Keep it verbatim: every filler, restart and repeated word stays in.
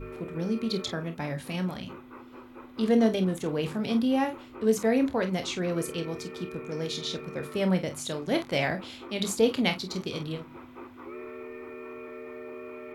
would really be determined by her family. Even though they moved away from India, it was very important that Sharia was able to keep a relationship with her family that still lived there and to stay connected to the Indian